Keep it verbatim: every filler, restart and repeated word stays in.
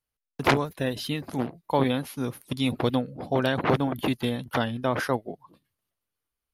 最初在新宿高圆寺附近活动，后来活动据点转移到涉谷。